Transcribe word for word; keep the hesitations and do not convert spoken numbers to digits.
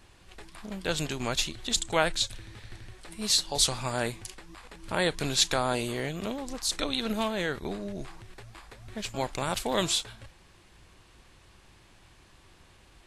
Doesn't do much, he just quacks. He's also high. High up in the sky here. No, let's go even higher. Ooh, there's more platforms.